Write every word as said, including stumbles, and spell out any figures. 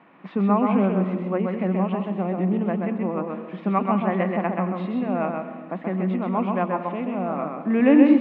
se mange, euh, si vous voyez ce qu'elle mange à six heures trente le matin, pour, euh, justement quand je la laisse à la cantine, euh, parce qu'elle me dit, maman, je vais avoir faim. Euh, le lundi